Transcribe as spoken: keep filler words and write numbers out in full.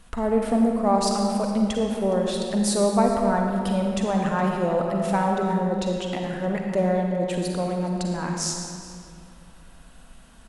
parted from the cross on foot into a forest, and so by prime he came to an high hill, and found an hermitage, and a hermit therein which was going unto mass.